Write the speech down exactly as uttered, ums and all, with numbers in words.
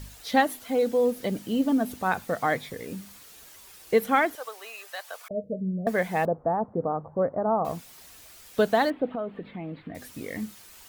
chess tables, and even a spot for archery. It's hard to believe that the park has never had a basketball court at all, but that is supposed to change next year.